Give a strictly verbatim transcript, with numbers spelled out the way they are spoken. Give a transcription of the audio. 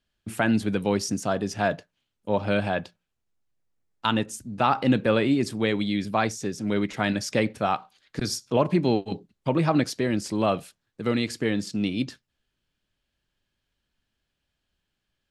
friends with the voice inside his head or her head. And it's that inability is where we use vices and where we try and escape that. Because a lot of people probably haven't experienced love. They've only experienced need.